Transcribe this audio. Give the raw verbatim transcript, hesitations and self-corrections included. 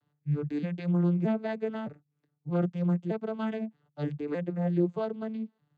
Utility म्हणून घ्या WagonR. वरती म्हटल्याप्रमाणे अल्टिमेट व्हॅल्यू फॉर मनी